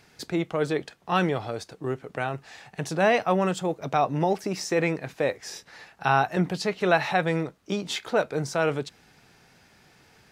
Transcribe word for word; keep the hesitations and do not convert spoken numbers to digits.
P Project. I'm your host, Rupert Brown, and today I want to talk about multi-setting effects, uh, in particular having each clip inside of a